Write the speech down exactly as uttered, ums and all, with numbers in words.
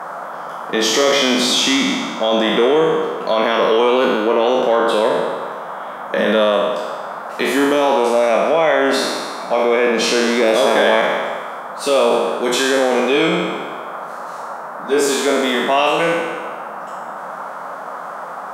instructions sheet on the door on how to oil it and what all the parts are. And uh, if your bell doesn't have wires, I'll go ahead and show you guys okay. how to wire. So what you're going to want to do, this is going to be your positive.